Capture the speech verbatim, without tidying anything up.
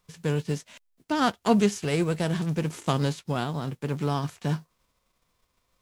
possibilities. But obviously we're going to have a bit of fun as well and a bit of laughter.